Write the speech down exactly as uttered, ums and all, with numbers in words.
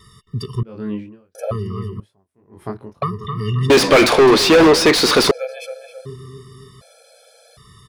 Robert Downey junior en fin de contrat. Gwyneth Paltrow aussi a annoncé que ce serait son